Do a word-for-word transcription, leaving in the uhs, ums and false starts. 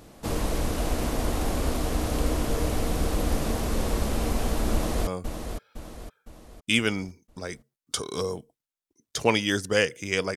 Uh, even like t- uh, twenty years back, he had like